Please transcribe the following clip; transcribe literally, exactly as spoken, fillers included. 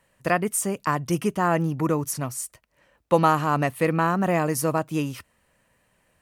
tradici a digitální budoucnost. Pomáháme firmám realizovat jejich